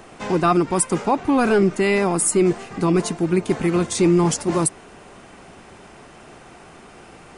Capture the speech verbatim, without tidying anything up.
odavno postao popularan, te osim domaće publike privlači mnoštvo gosta.